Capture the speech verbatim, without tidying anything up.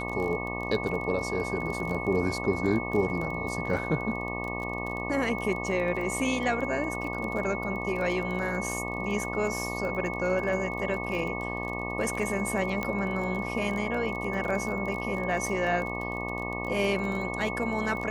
hetero, por así decirlo, sino puros discos gay por la música. Ay, qué chévere. Sí, la verdad es que concuerdo contigo. Hay unos discos, sobre todo las de hetero, que pues que se ensañan como en un género, y tiene razón de que en la ciudad eh, hay como una